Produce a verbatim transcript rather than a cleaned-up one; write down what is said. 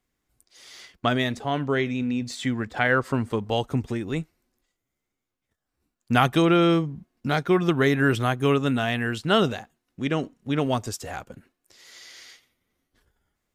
My man Tom Brady needs to retire from football completely. Not go to not go to the Raiders, not go to the Niners, none of that. We don't we don't want this to happen.